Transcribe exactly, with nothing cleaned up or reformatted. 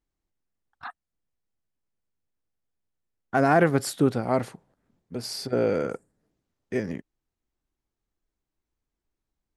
انا عارف باتستوتا، عارفه. بس آه، يعني